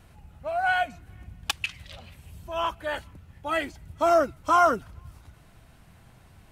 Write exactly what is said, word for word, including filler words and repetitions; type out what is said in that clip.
Alright! Fuck it! Boys, hurl, hurl!